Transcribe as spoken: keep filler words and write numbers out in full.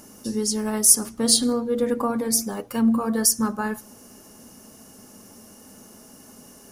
With the rise of professional video recorders like camcorders, mobile